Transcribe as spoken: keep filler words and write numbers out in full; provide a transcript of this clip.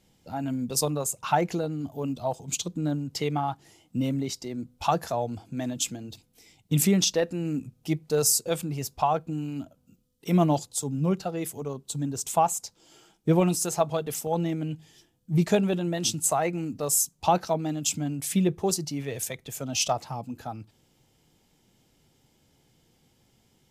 einem besonders heiklen und auch umstrittenen Thema, nämlich dem Parkraummanagement. In vielen Städten gibt es öffentliches Parken immer noch zum Nulltarif oder zumindest fast. Wir wollen uns deshalb heute vornehmen, wie können wir den Menschen zeigen, dass Parkraummanagement viele positive Effekte für eine Stadt haben kann.